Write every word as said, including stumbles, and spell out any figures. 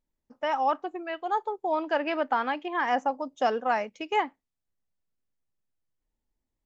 सकता है। और तो फिर मेरे को ना तुम फोन करके बताना कि हाँ ऐसा कुछ चल रहा है, ठीक है।